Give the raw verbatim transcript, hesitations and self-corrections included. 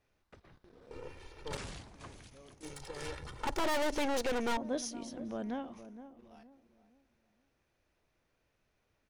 I thought everything was gonna melt this season, but no.